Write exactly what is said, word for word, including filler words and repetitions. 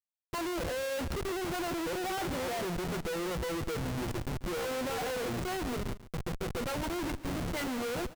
Ben bunu sevmiyorum.